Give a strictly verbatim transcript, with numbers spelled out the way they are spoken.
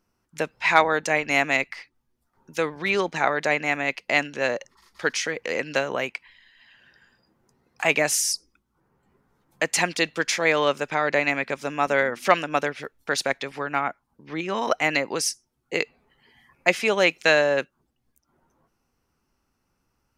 the power dynamic, the real power dynamic, and the portray in the like, I guess, attempted portrayal of the power dynamic of the mother from the mother perspective were not real. And it was, it, I feel like the,